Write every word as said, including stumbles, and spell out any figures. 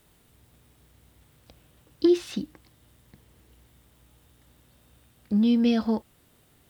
Ici. Numéro